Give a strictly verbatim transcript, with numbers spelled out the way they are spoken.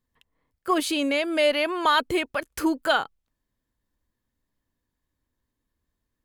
کشی نے میرے ماتھے پر تھوکا۔